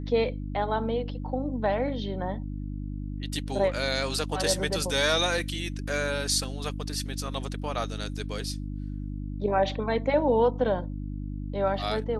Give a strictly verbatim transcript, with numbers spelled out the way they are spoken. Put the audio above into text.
Porque ela meio que converge, né? E tipo, Pra é, os história do The acontecimentos Boys. dela é que é, são os acontecimentos da nova temporada, né, do The Boys. E eu acho que vai ter outra. Eu acho que Ah, vai ter